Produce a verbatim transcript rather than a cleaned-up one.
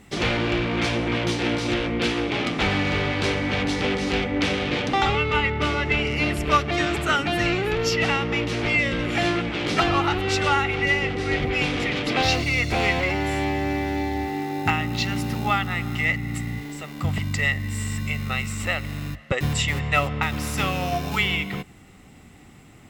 All my body is focused on these charming pills. Oh, I've tried everything to, to cheat with it. I just wanna get some confidence in myself, but you know I'm so weak.